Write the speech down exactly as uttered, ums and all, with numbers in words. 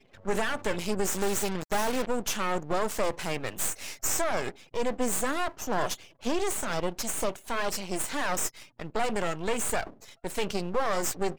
Without them, he was losing valuable child welfare payments. So, in a bizarre plot, he decided to set fire to his house and blame it on Lisa. The thinking was, with